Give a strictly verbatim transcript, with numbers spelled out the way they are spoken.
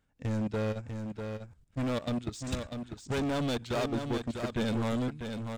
and uh, and uh, you know, I'm just, you know, I'm just. Right now, my job right is working for Dan Harmon. Dan Harmon.